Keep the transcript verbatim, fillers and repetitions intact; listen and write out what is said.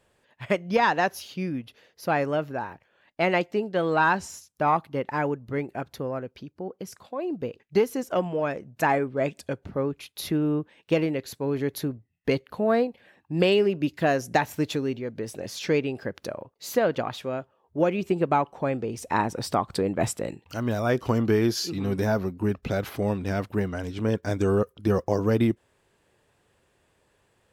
And yeah, that's huge. So I love that. And I think the last stock that I would bring up to a lot of people is Coinbase. This is a more direct approach to getting exposure to Bitcoin, mainly because that's literally your business, trading crypto. So Joshua, what do you think about Coinbase as a stock to invest in? I mean, I like Coinbase. Mm-hmm. You know, they have a great platform, they have great management, and they're they're already